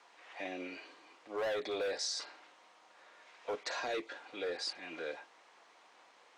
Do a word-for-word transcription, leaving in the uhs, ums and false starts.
and write less or type less in the